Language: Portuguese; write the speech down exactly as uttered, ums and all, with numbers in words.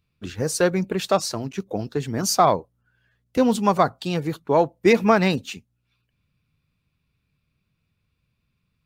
recebem prestação de contas mensal. Temos uma vaquinha virtual permanente.